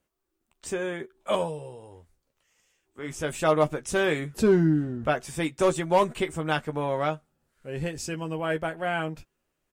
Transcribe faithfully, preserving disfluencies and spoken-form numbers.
two. Oh. Rusev shoulder up at two. Two. Back to feet. Dodging one kick from Nakamura. He hits him on the way back round.